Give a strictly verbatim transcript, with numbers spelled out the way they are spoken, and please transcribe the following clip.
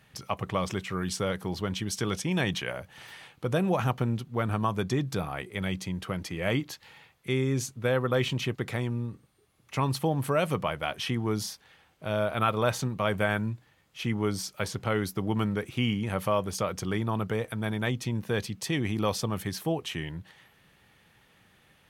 upper-class literary circles when she was still a teenager. But then what happened when her mother did die in eighteen twenty-eight is their relationship became transformed forever by that. She was uh, an adolescent by then. She was, I suppose, the woman that he, her father, started to lean on a bit. And then in eighteen thirty-two, he lost some of his fortune.